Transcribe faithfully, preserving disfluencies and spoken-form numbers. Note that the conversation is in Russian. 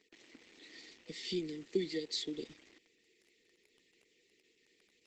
афина выйди отсюда